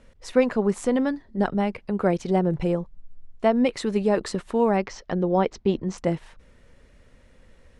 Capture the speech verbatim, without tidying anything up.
Sprinkle with cinnamon, nutmeg and grated lemon peel. Then mix with the yolks of four eggs and the whites beaten stiff.